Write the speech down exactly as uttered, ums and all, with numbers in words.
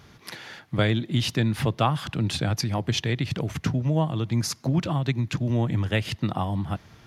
weil ich den Verdacht, und der hat sich auch bestätigt, auf Tumor, allerdings gutartigen Tumor im rechten Arm hatte.